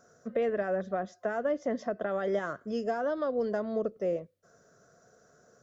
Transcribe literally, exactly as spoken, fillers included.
Pedra desbastada i sense treballar, lligada amb abundant morter.